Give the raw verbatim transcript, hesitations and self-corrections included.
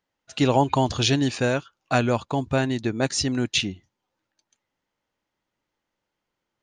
qu'il rencontre Jennifer, alors compagne de Maxime Nucci.